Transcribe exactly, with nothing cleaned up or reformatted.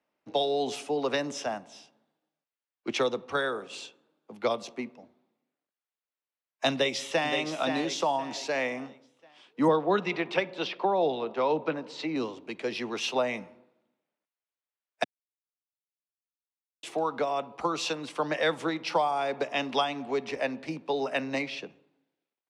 bowls full of incense, which are the prayers of God's people. And they sang, they sang a new song sang, saying, you are worthy to take the scroll and to open its seals because you were slain. And for God, persons from every tribe and language and people and nation.